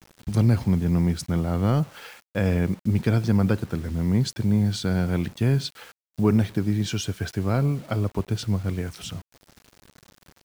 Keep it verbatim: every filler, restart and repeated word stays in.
δεν έχουν διανομή στην Ελλάδα. Ε, μικρά διαμαντάκια τα λέμε εμείς, ταινίες ε, γαλλικές που μπορεί να έχετε δει ίσως σε φεστιβάλ, αλλά ποτέ σε μεγάλη αίθουσα.